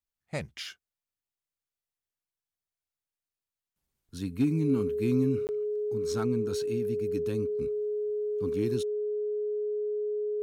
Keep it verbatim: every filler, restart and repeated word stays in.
Hentsch. Sie gingen und gingen und sangen das ewige Gedenken, und jedes